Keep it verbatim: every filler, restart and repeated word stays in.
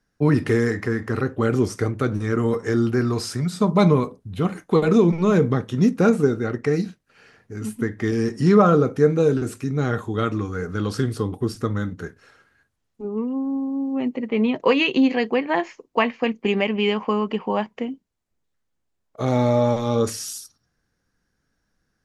Uy, qué, qué, qué recuerdos, qué antañero. El de los Simpsons. Bueno, yo recuerdo uno de maquinitas de, de arcade, este, que iba a la tienda de la esquina a jugarlo de, de los Simpsons, justamente. Uh, entretenido. Oye, ¿y recuerdas cuál fue el primer videojuego que jugaste? Ah,